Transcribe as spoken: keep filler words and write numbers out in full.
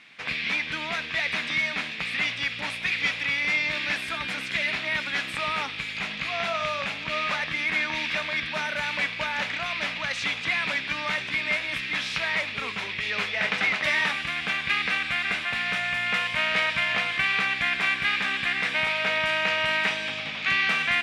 Иду опять один среди пустых витрин, и солнце светит мне в лицо. По переулкам и дворам, и по огромным площадям иду один и не спеша, и вдруг убил я тебя.